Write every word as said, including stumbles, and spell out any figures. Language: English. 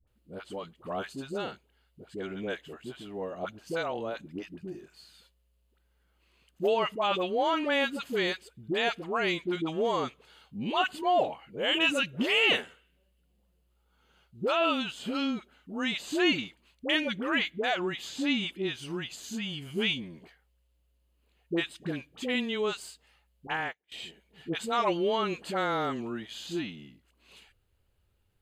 That's what Christ has done. Let's go to the next verse. This is where I said all that to get to this. For if by the one man's offense death reigned through the one, much more, there it is again, those who receive. In the Greek, that receive is receiving. It's continuous action. It's not a one-time receive.